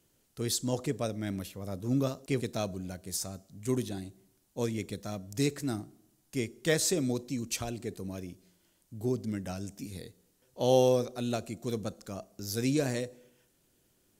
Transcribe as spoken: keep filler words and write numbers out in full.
तो इस मौके पर मैं मशवरा दूंगा कि किताबुल्लाह के साथ जुड़ जाएं और ये किताब देखना कि कैसे मोती उछाल के तुम्हारी गोद में डालती है और अल्लाह की कुर्बत का ज़रिया है।